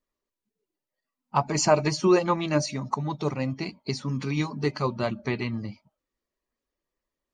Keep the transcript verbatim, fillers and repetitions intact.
A pesar de su denominación como torrente, es un río de caudal perenne.